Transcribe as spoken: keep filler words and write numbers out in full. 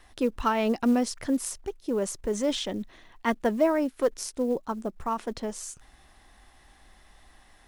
occupying a most conspicuous position at the very footstool of the prophetess.